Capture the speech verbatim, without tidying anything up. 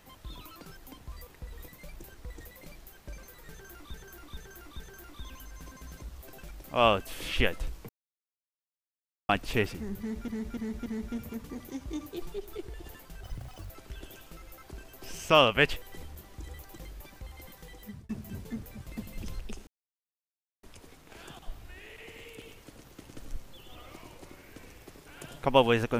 Oh shit. I'm chasing. Son of a bitch. Come on, boys.